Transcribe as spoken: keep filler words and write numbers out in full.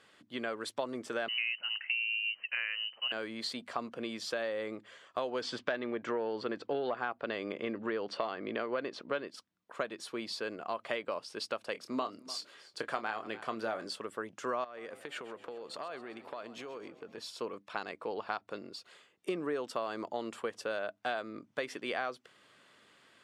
you know, responding to them. You know, you see companies saying, "Oh, we're suspending withdrawals," and it's all happening in real time. You know, when it's when it's Credit Suisse and Archegos, this stuff takes months to come out, and it comes out in sort of very dry official reports. I really quite enjoy that this sort of panic all happens in real time on Twitter, um, basically as